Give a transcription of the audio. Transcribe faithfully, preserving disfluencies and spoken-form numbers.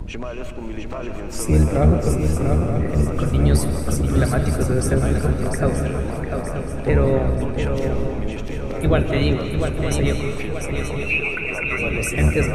Si el trabajo con niños emblemáticos debe ser muy complicado, pero, pero igual te digo, igual te digo, adolescentes